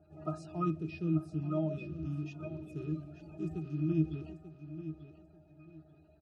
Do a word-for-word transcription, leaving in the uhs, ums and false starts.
was heute schon zu neuen Dingen startet, ist es gemütlich.